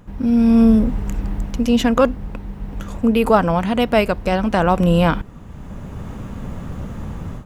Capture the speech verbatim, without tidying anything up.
อืมจริงๆฉันก็คงดีกว่าเนาะถ้าได้ไปกับแกตั้งแต่รอบนี้อ่ะ